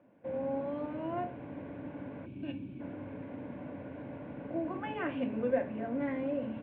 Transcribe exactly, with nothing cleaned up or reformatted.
โอ๊ยกูก็ไม่อยากเห็นมึงเป็นแบบนี้แล้วไง